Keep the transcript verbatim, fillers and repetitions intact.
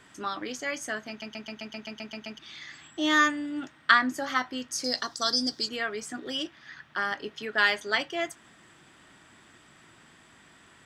small research. So thank, thank, thank, thank, thank, thank, thank, thank, thank. And I'm so happy to uploading the video recently. Uh, if you guys like it,